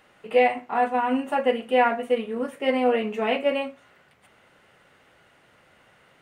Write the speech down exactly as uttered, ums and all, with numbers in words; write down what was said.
ठीक है, आसान सा तरीके आप इसे यूज़ करें और एंजॉय करें।